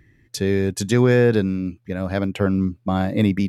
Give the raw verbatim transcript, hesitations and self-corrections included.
to to do it, and you know, haven't turned my any B